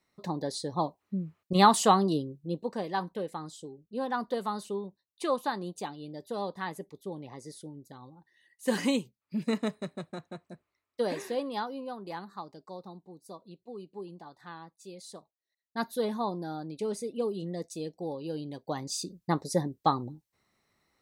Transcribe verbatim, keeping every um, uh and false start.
不同的时候，嗯，你要双赢，你不可以让对方输，因为让对方输，就算你讲赢了，最后他还是不做，你还是输，你知道吗？所以对，所以你要运用良好的沟通步骤，一步一步引导他接受，那最后呢，你就是又赢了结果，又赢了关系，那不是很棒吗？